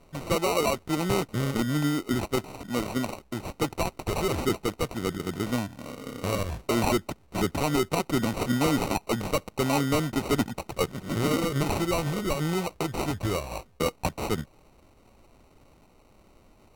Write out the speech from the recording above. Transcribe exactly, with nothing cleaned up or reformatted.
qui s'avère à tourner le spectacle, le spectacle des agrégations. Je prends pas que dans six mois, ils sont exactement le même que celui mais c'est la vie, l'amour, et cetera.